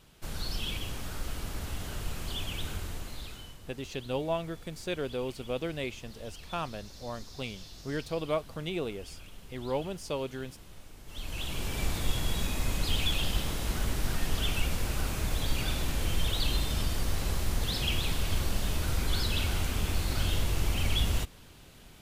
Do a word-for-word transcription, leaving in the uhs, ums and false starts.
that they should no longer consider those of other nations as common or unclean. We are told about Cornelius, a Roman soldier in